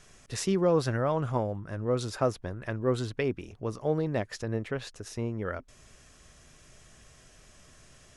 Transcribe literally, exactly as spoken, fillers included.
To see Rose in her own home, and Rose's husband, and Rose's baby, was only next in interest to seeing Europe.